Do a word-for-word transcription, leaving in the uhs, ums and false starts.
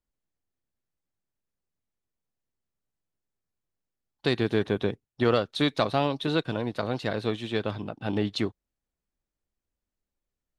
对对对对对，有的，就早上就是可能你早上起来的时候就觉得很很内疚。